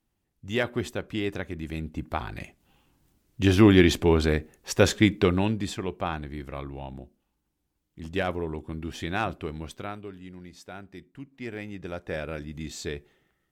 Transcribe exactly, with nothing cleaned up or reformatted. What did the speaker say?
Di a questa pietra che diventi pane. Gesù gli rispose: sta scritto, non di solo pane vivrà l'uomo. Il diavolo lo condusse in alto e mostrandogli in un istante tutti i regni della terra, gli disse: